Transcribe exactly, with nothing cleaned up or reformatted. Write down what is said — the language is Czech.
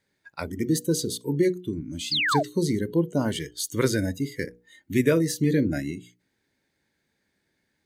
A kdybyste se z objektu naší předchozí reportáže z Tvrze na Tiché vydali směrem na jih,